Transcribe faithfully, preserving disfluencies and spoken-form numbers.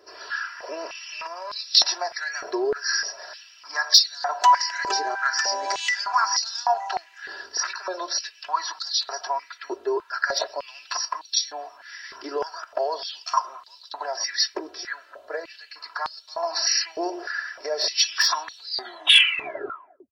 com um monte de metralhadoras e atiraram, começaram a atirar pra cima, e foi um assalto. Cinco minutos depois, o caixa eletrônico do, do, da Caixa Econômica explodiu, e logo após o, a, o Banco do Brasil explodiu, o prédio daqui de casa balançou e a gente no chão do banheiro.